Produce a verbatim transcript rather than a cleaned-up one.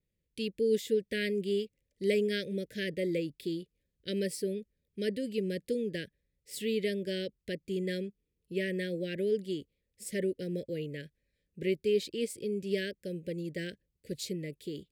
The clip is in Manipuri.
ꯇꯤꯄꯨ ꯁꯨꯜꯇꯥꯟꯒꯤ ꯂꯩꯉꯥꯛ ꯃꯈꯥꯗ ꯂꯩꯈꯤ ꯑꯃꯁꯨꯡ ꯃꯗꯨꯒꯤ ꯃꯇꯨꯡꯗ ꯁ꯭ꯔꯤꯔꯪꯒꯄꯠꯇꯤꯅꯝ ꯌꯥꯅꯋꯥꯔꯣꯜꯒꯤ ꯁꯔꯨꯛ ꯑꯃ ꯑꯣꯏꯅ ꯕ꯭ꯔꯤꯇꯤꯁ ꯏꯁꯠ ꯏꯟꯗꯤꯌꯥ ꯀꯝꯄꯦꯅꯤꯗ ꯈꯨꯠꯁꯤꯟꯅꯈꯤ꯫